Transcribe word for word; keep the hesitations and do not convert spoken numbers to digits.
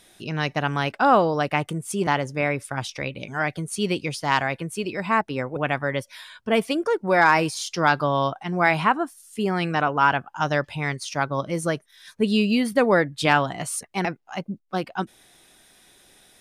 you know, like that I'm like, oh, like I can see that is very frustrating, or I can see that you're sad, or I can see that you're happy, or whatever it is. But I think like where I struggle and where I have a feeling that a lot of other parents struggle is like, like you use the word jealous, and I've, I, like, um,